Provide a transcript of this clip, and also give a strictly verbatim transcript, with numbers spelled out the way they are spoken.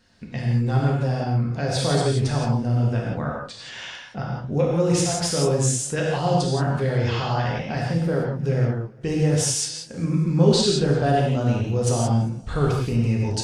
And none of them, as far as we can tell, none of them worked. Uh, what really sucks, though, is the odds weren't very high. I think their their biggest, most of their betting money was on Perth being able to